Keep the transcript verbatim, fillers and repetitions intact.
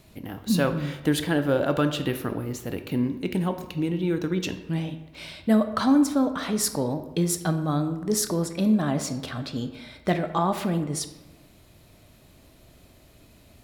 right now. So mm-hmm. there's kind of a, a bunch of different ways that it can it can help the community or the region. Right. Now, Collinsville High School is among the schools in Madison County that are offering this